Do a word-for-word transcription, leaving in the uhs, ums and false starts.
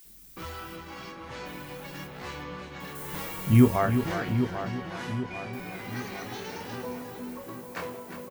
You are, you are, you are, you are, you are.